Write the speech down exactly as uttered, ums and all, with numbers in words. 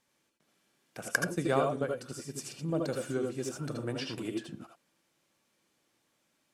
Das ganze Jahr über interessiert sich niemand dafür, wie es anderen Menschen geht.